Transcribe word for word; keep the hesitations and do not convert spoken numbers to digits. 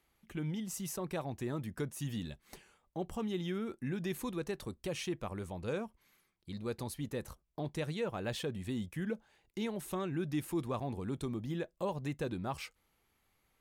L'article mille six cent quarante et un du Code civil. En premier lieu, le défaut doit être caché par le vendeur. Il doit ensuite être antérieur à l'achat du véhicule. Et enfin, le défaut doit rendre l'automobile hors d'état de marche.